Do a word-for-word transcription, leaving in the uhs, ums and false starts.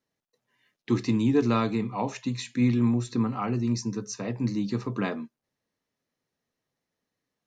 Durch die Niederlage im Aufstiegsspiel musste man allerdings in der zweiten Liga verbleiben.